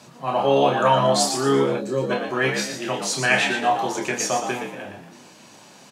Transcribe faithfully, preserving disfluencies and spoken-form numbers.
on a hole, you're almost through and the drill bit breaks and you don't smash your knuckles against something.